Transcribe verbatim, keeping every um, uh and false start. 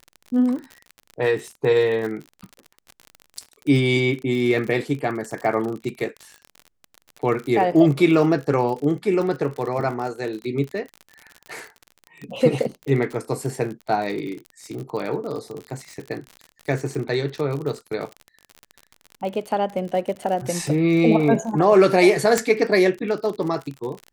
Uh-huh. Este, y, y en Bélgica me sacaron un ticket por ir claro. un kilómetro, un kilómetro por hora más del límite. Y me costó sesenta y cinco euros o casi setenta, casi sesenta y ocho euros, creo. Hay que estar atento, hay que estar atento. Sí, no, lo traía, ¿sabes qué? Que traía el piloto automático